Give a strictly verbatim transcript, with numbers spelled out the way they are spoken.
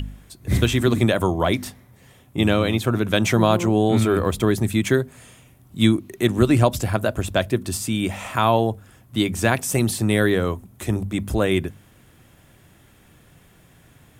especially if you're looking to ever write, you know, any sort of adventure modules mm-hmm. or, or stories in the future, you it really helps to have that perspective to see how the exact same scenario can be played